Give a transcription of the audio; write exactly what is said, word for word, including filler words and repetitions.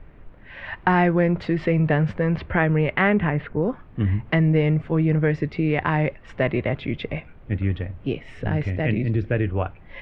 I went to Saint Dunstan's primary and high school, mm-hmm. and then for university I studied at U J. At U J? Yes, okay. I studied. And, and you studied what?